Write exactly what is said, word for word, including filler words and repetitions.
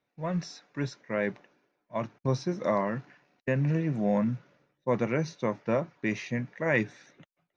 Once prescribed, orthoses are generally worn for the rest of the patient's life.